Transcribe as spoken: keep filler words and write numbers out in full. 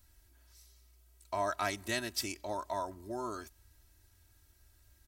our identity or our worth